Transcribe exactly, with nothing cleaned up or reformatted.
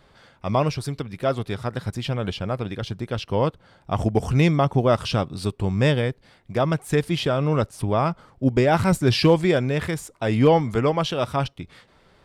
אמרנו שעושים את הבדיקה הזאת אחת לחצי שנה לשנה, את הבדיקה של תיק ההשקעות, אנחנו בוחנים מה קורה עכשיו. זאת אומרת, גם הצפי שלנו לתשואה הוא ביחס לשווי הנכס היום ולא מה שרכשתי.